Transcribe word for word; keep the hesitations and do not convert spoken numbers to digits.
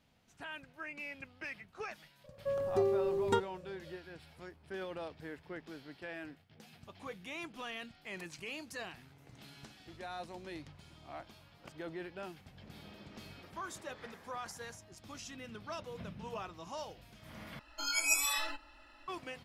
It's time to bring in the big equipment. All right, fellas, what we're gonna do to get this filled up here as quickly as we can. A quick game plan, and it's game time. Keep your eyes on me. All right, let's go get it done. The first step in the process is pushing in the rubble that blew out of the hole. Movement